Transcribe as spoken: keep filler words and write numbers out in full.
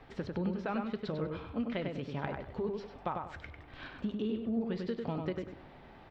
das Bundesamt für Zoll- und Grenzsicherheit, kurz B A Z G. Die E U rüstet Frontex